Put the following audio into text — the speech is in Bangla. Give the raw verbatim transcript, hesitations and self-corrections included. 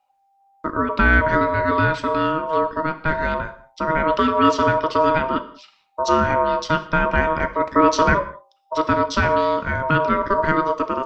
ওইটা ভালো না গেলে আসলে ভিউ খুব একটা হয় না। যেমন আমি বের হয়েছিলাম কিছুদিন আগে যে আমি হচ্ছে একটা ব্র্যান্ড আপলোড করেছিলাম, যেটা হচ্ছে আমি বেডরুম খুব ভালো দিতে পেরেছি।